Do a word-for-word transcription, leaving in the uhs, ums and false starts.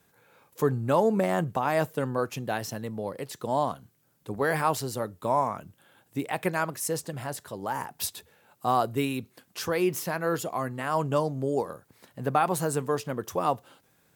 For no man buyeth their merchandise anymore. It's gone. The warehouses are gone. The economic system has collapsed. Uh, the trade centers are now no more. And the Bible says in verse number twelve,